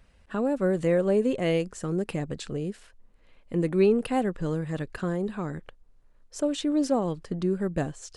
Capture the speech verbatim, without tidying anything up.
However, there lay the eggs on the cabbage leaf, and the green caterpillar had a kind heart, so she resolved to do her best.